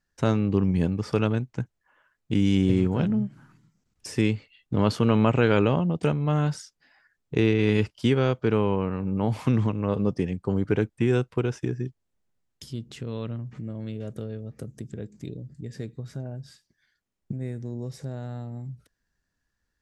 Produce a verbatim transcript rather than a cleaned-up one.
Están durmiendo solamente. Y bueno, Temprano. sí, nomás uno es más regalón, otras más eh, esquiva, pero no, no, no, no tienen como hiperactividad, por así decir. Qué choro. No, mi gato es bastante hiperactivo y hace cosas de dudosa